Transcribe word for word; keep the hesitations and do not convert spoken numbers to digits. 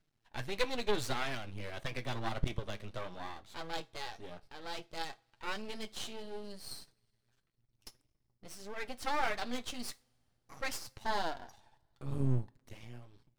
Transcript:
I think I'm going to go Zion here. I think I got a lot of people that can throw lobs. I like that. Yeah. I like that. I'm going to choose... This is where it gets hard. I'm going to choose Chris Paul. Ooh, damn.